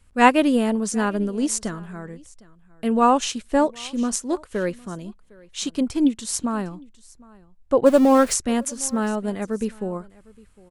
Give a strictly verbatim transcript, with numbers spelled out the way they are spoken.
Raggedy Ann was not in the least downhearted, and while she felt she must look very funny, she continued to smile, but with a more expansive smile than ever before.